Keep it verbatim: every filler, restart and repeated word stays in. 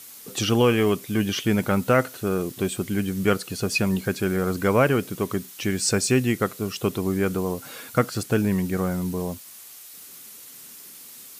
Тяжело ли вот люди шли на контакт, то есть вот люди в Бердске совсем не хотели разговаривать, ты только через соседей как-то что-то выведывала. Как с остальными героями было?